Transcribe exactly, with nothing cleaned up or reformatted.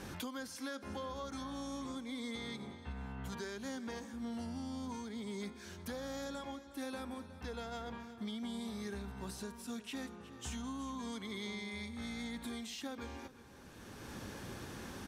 تو مثل بارونی تو دل مهمونی، دلم و دلم و دلم میمیره واسه تو که جونی. تو این شب